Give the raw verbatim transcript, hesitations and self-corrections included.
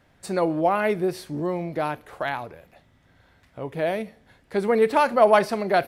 To know why this room got crowded, okay? Because when you talk about why someone got